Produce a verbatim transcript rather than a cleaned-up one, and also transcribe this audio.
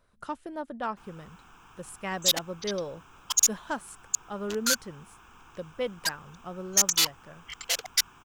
coffin of a document, the scabbard of a bill, the husk of a remittance, the bedgown of a love letter.